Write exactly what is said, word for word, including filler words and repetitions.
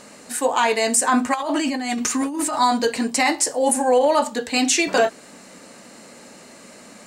For items. I'm probably going to improve on the content overall of the pantry, but